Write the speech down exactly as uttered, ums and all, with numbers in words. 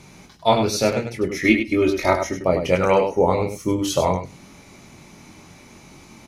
On the seventh retreat he was captured by General Huangfu Song.